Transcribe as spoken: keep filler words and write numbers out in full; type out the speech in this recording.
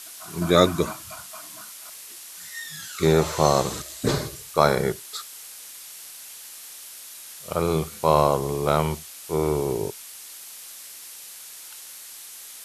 jug, K for kite, L for lamp,